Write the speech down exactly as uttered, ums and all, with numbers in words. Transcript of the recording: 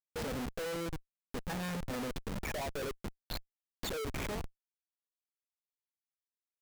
seven thirty, Japan, and it's properly. So